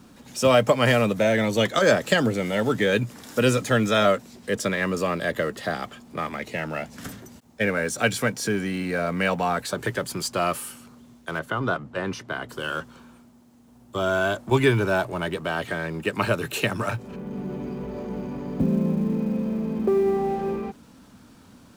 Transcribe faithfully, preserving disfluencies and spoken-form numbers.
So I put my hand on the bag and I was like, oh yeah, camera's in there, we're good. But as it turns out, it's an Amazon Echo Tap, not my camera. Anyways, I just went to the uh, mailbox, I picked up some stuff, and I found that bench back there. But we'll get into that when I get back and get my other camera.